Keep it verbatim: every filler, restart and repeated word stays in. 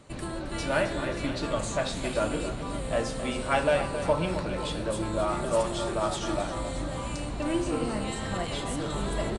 Tonight we are featured on Fashion Gidadu as we highlight the For Him collection that we launched last July. The reason behind this collection is that